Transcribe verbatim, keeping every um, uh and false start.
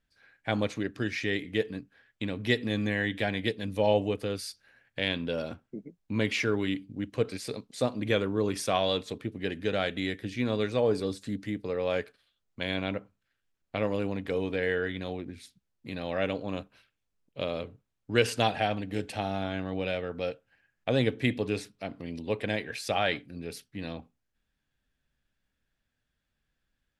how much we appreciate you getting, you know, getting in there, you kind of getting involved with us, and uh, make sure we, we put this, something together really solid so people get a good idea. Cause you know, there's always those few people that are like, man, I don't, I don't really want to go there, you know, there's, you know, or I don't want to uh, risk not having a good time or whatever. But I think if people just, I mean, looking at your site and just, you know,